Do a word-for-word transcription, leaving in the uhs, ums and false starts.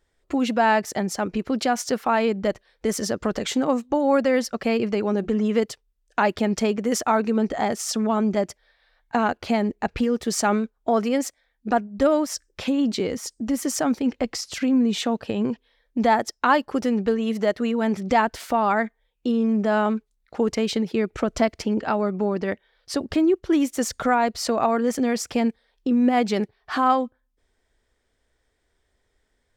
pushbacks, and some people justify it that this is a protection of borders. Okay, if they want to believe it, I can take this argument as one that uh, can appeal to some audience. But those cages, this is something extremely shocking that I couldn't believe that we went that far in the quotation here, protecting our border. So can you please describe so our listeners can imagine how